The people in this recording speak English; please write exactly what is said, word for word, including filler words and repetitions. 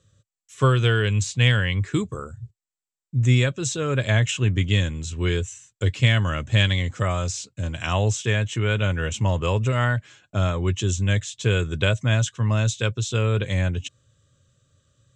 further ensnaring Cooper. The episode actually begins with a camera panning across an owl statuette under a small bell jar, uh, which is next to the death mask from last episode, and a